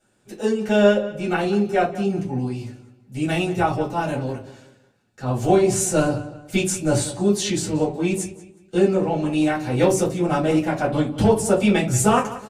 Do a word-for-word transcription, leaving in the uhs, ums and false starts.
încă dinaintea timpului, dinaintea hotarelor, ca voi să fiți născuți și să locuiți în România, ca eu să fiu în America, ca noi toți să fim exact